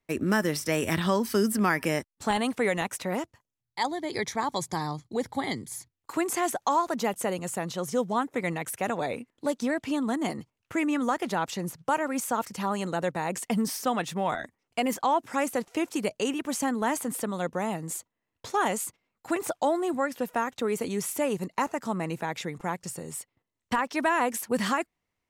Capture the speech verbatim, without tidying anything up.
Mother's Day at Whole Foods Market. Planning for your next trip? Elevate your travel style with Quince. Quince has all the jet-setting essentials you'll want for your next getaway, like European linen, premium luggage options, buttery soft Italian leather bags, and so much more. And is all priced at fifty to eighty percent less than similar brands. Plus, Quince only works with factories that use safe and ethical manufacturing practices. Pack your bags with high